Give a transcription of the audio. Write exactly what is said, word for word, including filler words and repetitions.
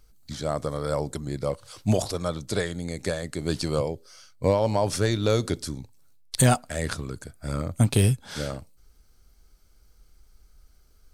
Die zaten er elke middag. Mochten naar de trainingen kijken, weet je wel. Het was allemaal veel leuker toen. Ja. Eigenlijk. Ja. Oké. Okay. Ja.